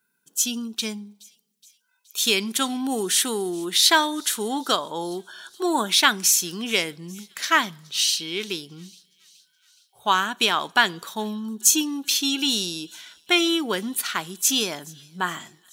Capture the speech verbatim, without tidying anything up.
金针。田中木树烧刍狗，陌上行人看石林。华表半空惊霹雳，碑文才见满